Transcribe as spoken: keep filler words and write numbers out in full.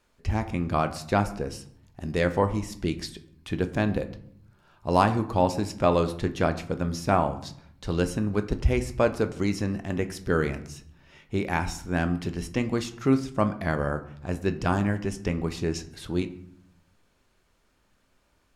attacking God's justice, and therefore he speaks to defend it. Elihu calls his fellows to judge for themselves, to listen with the taste buds of reason and experience. He asks them to distinguish truth from error as the diner distinguishes sweet